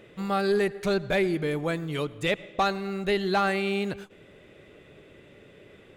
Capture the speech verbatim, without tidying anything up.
My little baby, when you dip on the line,